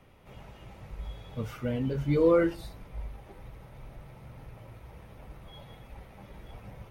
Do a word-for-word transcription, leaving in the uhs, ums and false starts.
A friend of yours?